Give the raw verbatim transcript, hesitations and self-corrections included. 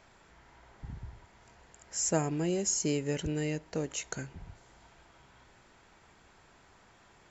самая северная точка